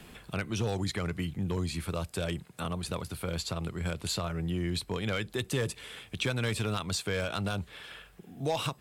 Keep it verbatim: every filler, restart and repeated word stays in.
And it was always going to be noisy for that day, and obviously that was the first time that we heard the siren used. But you know, it, it did, it generated an atmosphere. And then what happened?